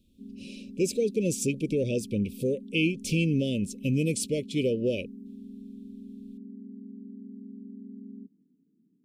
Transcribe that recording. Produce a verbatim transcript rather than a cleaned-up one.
This girl's gonna sleep with your husband for eighteen months and then expect you to what?